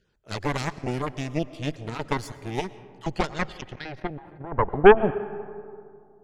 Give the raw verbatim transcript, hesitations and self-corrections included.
اگر آپ میرا ٹی وی ٹھیک نہ کر سکے تو کیا آپ سچ میں اسے بدلیں گے؟